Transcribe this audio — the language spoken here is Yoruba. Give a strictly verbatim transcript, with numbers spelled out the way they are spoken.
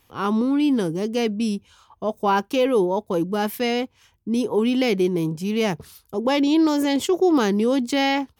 amúrìnà gẹ́gẹ́ bí ọkọ̀ akérò, ọkọ̀ ìgbafẹ́ ní orílẹ̀-èdè Nàìjíríà. Ọ̀gbẹ́ni Innocent Chukwuma ni ó jẹ́